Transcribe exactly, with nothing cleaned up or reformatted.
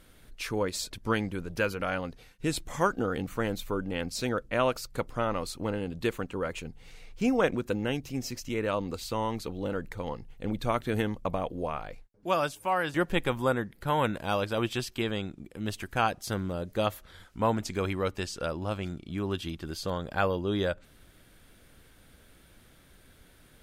choice to bring to the desert island. His partner in Franz Ferdinand, singer Alex Kapranos, went in a different direction. He went with the nineteen sixty-eight album, The Songs of Leonard Cohen, and we talked to him about why. Well, as far as your pick of Leonard Cohen, Alex, I was just giving Mister Cott some uh, guff moments ago. He wrote this uh, loving eulogy to the song Alleluia.